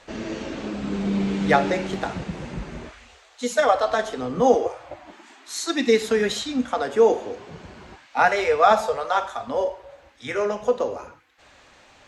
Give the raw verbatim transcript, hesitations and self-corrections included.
やってきた。実際私たちの脳は、すべてそういう進化の情報、あるいはその中のいろいろなことは、